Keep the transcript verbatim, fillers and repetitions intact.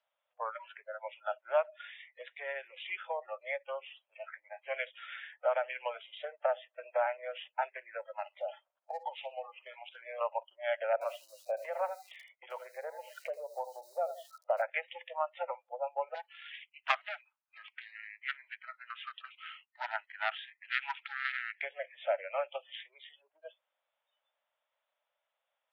problemas que tenemos en la ciudad es que los hijos, los nietos de las generaciones de ahora mismo de sesenta, setenta años han tenido que marchar. Pocos somos los que hemos tenido la oportunidad de quedarnos en nuestra tierra y lo que queremos es que haya oportunidades para que estos que marcharon puedan volver y también los que vienen detrás de nosotros puedan quedarse. Creemos que, que es necesario, ¿no? Entonces, en ese sentido